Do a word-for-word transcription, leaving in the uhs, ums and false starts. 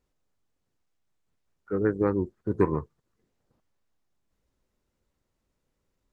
Creo que es tu, tu turno.